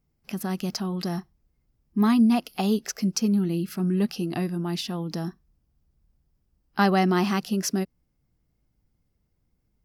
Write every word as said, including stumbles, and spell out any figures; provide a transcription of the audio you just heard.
As I get older, my neck aches continually from looking over my shoulder. I wear my hacking smoke